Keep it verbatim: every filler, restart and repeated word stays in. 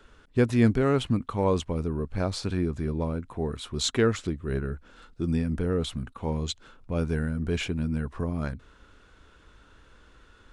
Yet the embarrassment caused by the rapacity of the allied courts was scarcely greater than the embarrassment caused by their ambition and their pride.